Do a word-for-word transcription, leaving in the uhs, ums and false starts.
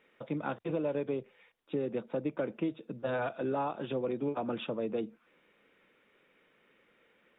مستقیم اغیزه لري چې د اقتصادي کړکېچ د لا ژورېدو عمل شوی دی.